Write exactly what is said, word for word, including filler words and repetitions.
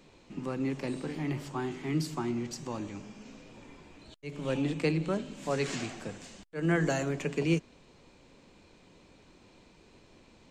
Vernier caliper and hands find its volume. एक vernier caliper और एक बीकर। इंटरनल डायमीटर के लिए